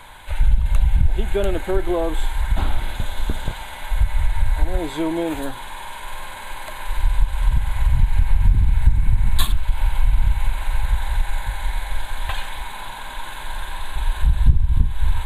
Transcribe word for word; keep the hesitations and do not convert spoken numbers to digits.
a heat gun and a pair of gloves. I'm going to zoom in here.